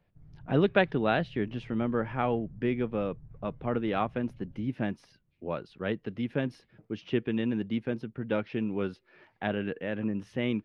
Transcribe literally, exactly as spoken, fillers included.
I look back to last year and just remember how big of a, a part of the offense the defense was, right? The defense was chipping in, and the defensive production was at, a, at an insane